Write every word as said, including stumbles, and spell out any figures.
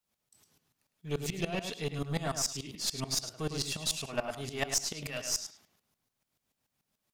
Le village est nommé ainsi selon sa position sur la rivière Stiegas.